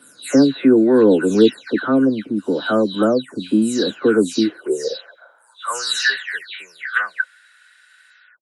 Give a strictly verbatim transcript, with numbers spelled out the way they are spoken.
fancy a world in which the common people held love to be a sort of beastliness, owing sister to being drunk.